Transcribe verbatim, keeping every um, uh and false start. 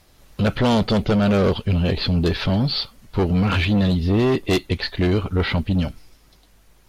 La plante entame alors une réaction de défense pour marginaliser et exclure le champignon.